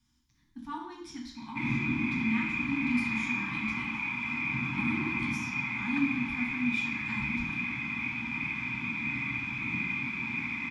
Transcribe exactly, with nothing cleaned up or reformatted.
The following tips will also help you to naturally reduce your sugar intake. Along with this, I am going to be covering the sugar added time.